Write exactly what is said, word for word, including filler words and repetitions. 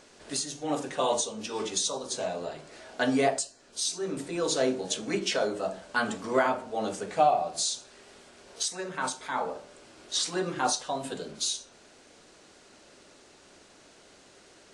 This is one of the cards on George's solitaire lay, and yet Slim feels able to reach over and grab one of the cards. Slim has power. Slim has confidence.